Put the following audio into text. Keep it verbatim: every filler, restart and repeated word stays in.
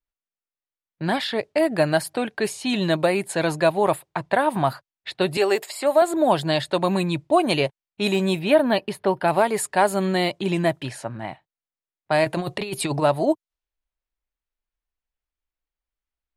Наше эго настолько сильно боится разговоров о травмах, что делает все возможное, чтобы мы не поняли или неверно истолковали сказанное или написанное. Поэтому третью главу